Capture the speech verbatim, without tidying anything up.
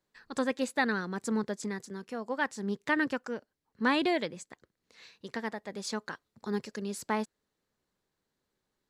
お届けしたのは松本千夏の今日ごがつみっかの曲マイルールでした。いかがだったでしょうか。この曲にスパイス